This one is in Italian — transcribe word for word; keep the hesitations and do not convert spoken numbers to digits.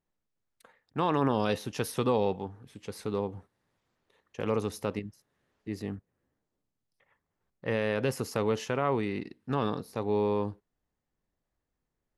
No, no, no, è successo dopo, è successo dopo. Cioè loro sono stati... Sì, sì. E adesso sta con El Shaarawy, no, no, sta con...